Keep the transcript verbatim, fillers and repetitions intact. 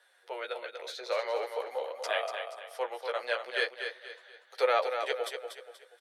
povedané proste zaujímavou formou. A formu, ktorá mňa bude, ktorá bude